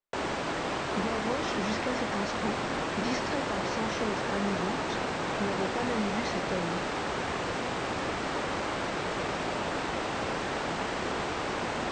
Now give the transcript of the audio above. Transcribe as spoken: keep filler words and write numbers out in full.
Gavroche, jusqu'à cet instant, distrait par cent choses amusantes, n'avait pas même vu cet homme.